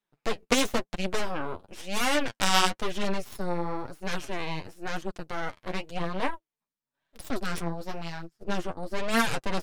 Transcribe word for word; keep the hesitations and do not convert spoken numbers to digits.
päťdesiat príbehov žien a tie ženy sú z, naše, z nášho teda regiónu, sú z nášho územia, z nášho územia a teraz